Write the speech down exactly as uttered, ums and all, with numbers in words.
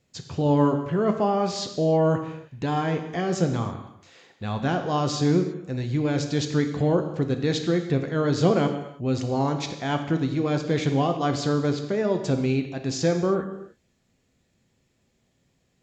chlorpyrifos or diazinon. Now, that lawsuit in the U S District Court for the District of Arizona was launched after the U S Fish and Wildlife Service failed to meet a December